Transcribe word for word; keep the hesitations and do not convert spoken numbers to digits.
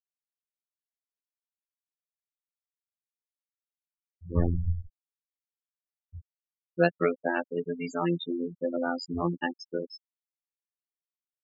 RetroSAP is a design tool that allows non-experts